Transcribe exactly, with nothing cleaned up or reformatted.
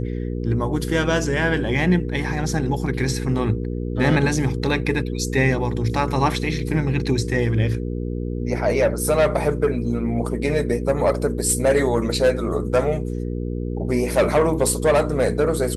اللي موجود فيها بقى زيها بالاجانب اي حاجه، مثلا المخرج كريستوفر نولان دايما اه لازم يحط لك كده تويستايه برضه، مش هتعرف تعرفش تعيش الفيلم من غير تويستايه في الاخر. دي حقيقة، بس أنا بحب المخرجين اللي بيهتموا أكتر بالسيناريو والمشاهد اللي قدامهم، وبيحاولوا يبسطوها على قد ما يقدروا، زي